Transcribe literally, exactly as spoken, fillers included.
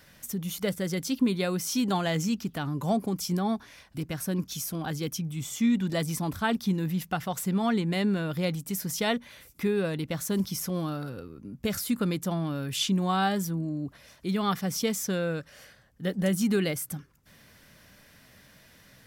ceux du sud-est asiatique, mais il y a aussi dans l'Asie, qui est un grand continent, des personnes qui sont asiatiques du sud ou de l'Asie centrale, qui ne vivent pas forcément les mêmes réalités sociales que les personnes qui sont euh, perçues comme étant euh, chinoises ou ayant un faciès euh, d'Asie de l'Est.